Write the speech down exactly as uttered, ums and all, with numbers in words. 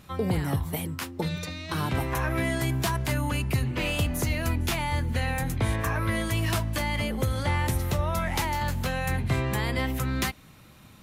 Ohne Wenn und Aber.